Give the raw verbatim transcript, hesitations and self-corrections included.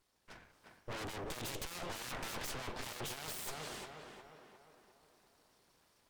Whether digital or actual colleges,